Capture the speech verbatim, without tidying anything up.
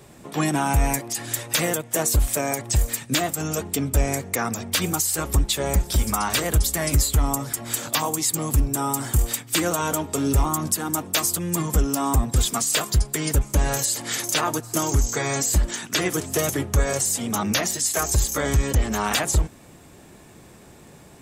When I act, head up, that's a fact. Never looking back, I'ma keep myself on track. Keep my head up, staying strong, always moving on. Feel I don't belong, tell my thoughts to move along. Push myself to be the best, die with no regrets. Live with every breath, see my message start to spread. And I had so